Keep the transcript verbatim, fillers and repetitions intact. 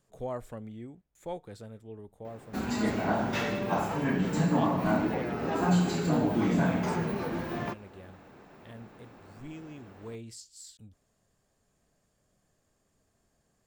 require from you focus, and it will require from you and again, and it really wastes